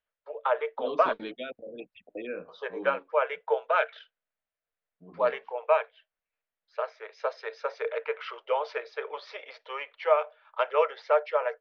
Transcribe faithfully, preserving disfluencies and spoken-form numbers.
pour aller combattre. Au Sénégal, au Sénégal, pour aller combattre. Pour aller combattre. Ça, c'est ça, c'est ça, c'est quelque chose. Donc, c'est aussi historique. Tu as, en dehors de ça, tu as la